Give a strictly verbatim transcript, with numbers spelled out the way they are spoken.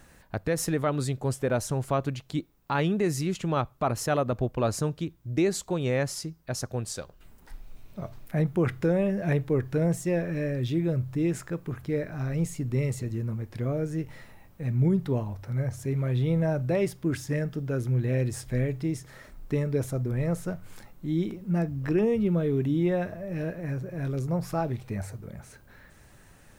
Até se levarmos em consideração o fato de que ainda existe uma parcela da população que desconhece essa condição. A importância, a importância é gigantesca porque a incidência de endometriose é muito alta, né? Você imagina dez por cento das mulheres férteis tendo essa doença e na grande maioria é, é, elas não sabem que tem essa doença.